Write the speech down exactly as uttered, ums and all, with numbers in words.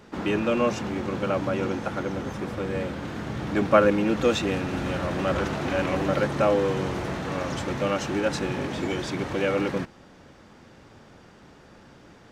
Viéndonos, yo creo que la mayor ventaja que me cogí fue de, de un par de minutos y en, en, alguna, recta, en alguna recta o sobre todo en las subidas sí, sí, que, sí que podía haberle contado.